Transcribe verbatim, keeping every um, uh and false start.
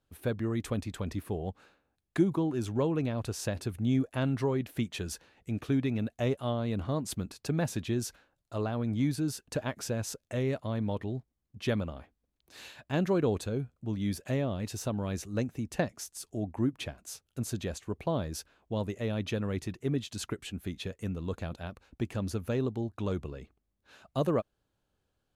February twenty twenty-four, Google is rolling out a set of new Android features, including an A I enhancement to messages, allowing users to access A I model Gemini. Android Auto will use A I to summarize lengthy texts or group chats and suggest replies, while the A I-generated image description feature in the Lookout app becomes available globally. Other